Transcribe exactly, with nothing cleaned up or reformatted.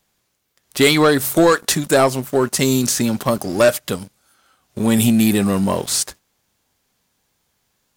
January fourth, two thousand fourteen, C M Punk left him when he needed him most.